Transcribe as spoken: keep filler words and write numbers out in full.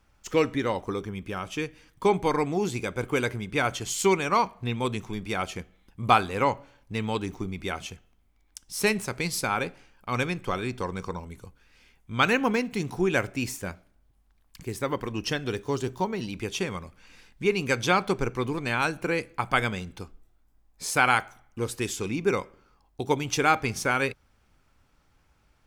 Scolpirò quello che mi piace, comporrò musica per quella che mi piace, suonerò nel modo in cui mi piace, ballerò nel modo in cui mi piace, senza pensare a un eventuale ritorno economico. Ma nel momento in cui l'artista, che stava producendo le cose come gli piacevano, viene ingaggiato per produrne altre a pagamento, sarà lo stesso libero o comincerà a pensare